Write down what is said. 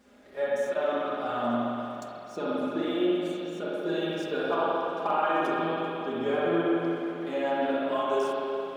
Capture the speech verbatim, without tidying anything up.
Had some, um, some themes, some things to help tie the book together. And on this